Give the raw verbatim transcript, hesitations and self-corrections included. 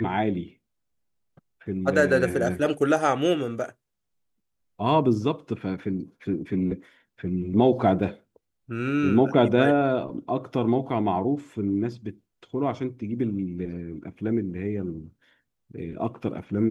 عالي في اه ال ده ده ده في الافلام كلها عموما بقى. اه بالظبط. ففي ال- في في ال- في الموقع ده امم الموقع ده ايوه. اكتر موقع معروف الناس بتدخله عشان تجيب ال- الافلام اللي هي ال- اكتر افلام